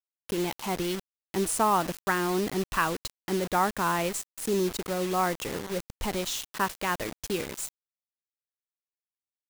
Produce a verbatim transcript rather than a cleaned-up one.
looking at Hetty, and saw the frown and pout, and the dark eyes seeming to grow larger with pettish, half-gathered tears.